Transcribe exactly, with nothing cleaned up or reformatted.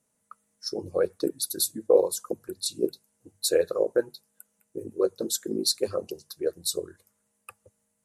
Schon heute ist es überaus kompliziert und zeitraubend, wenn ordnungsgemäß gehandelt werden soll.